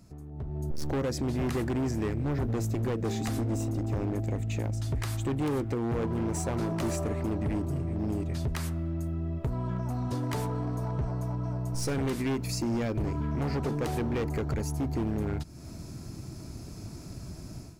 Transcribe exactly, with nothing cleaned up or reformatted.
Скорость медведя-гризли может достигать до шестидесяти километров в час, что делает его одним из самых быстрых медведей в мире. Сам медведь всеядный, может употреблять как растительную,